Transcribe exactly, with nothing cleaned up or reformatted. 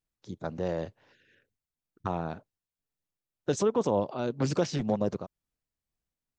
聞いたんで、はい。でそれこそ、あ、難しい問題とか